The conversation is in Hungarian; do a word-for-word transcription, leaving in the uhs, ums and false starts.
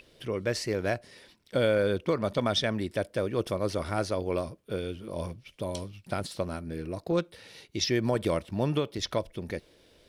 házról beszélve, Torma Tamás említette, hogy ott van az a ház, ahol a, a, a tánctanárnő lakott, és ő magyart mondott, és kaptunk egy